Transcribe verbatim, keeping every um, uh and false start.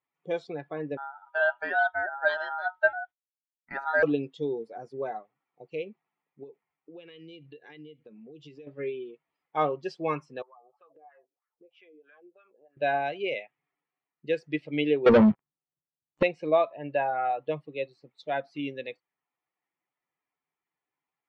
personally, I find them modeling tools as well. Okay, when I need I need them, which is every oh just once in a while. So guys, make sure you learn them, and uh, yeah, just be familiar with them. Thanks a lot, and uh, don't forget to subscribe. See you in the next